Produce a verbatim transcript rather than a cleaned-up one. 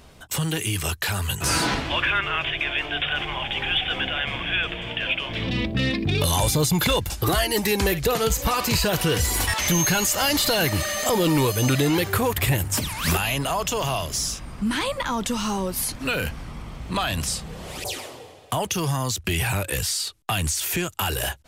von der Eva Kamens. Orkanartige Winde treffen auf die Küste mit einem Höhepunkt der Sturm. Raus aus dem Club, rein in den McDonald's Party Shuttle. Du kannst einsteigen, aber nur, wenn du den McCode kennst. Mein Autohaus. Mein Autohaus? Nö, meins. Autohaus B H S. Eins für alle.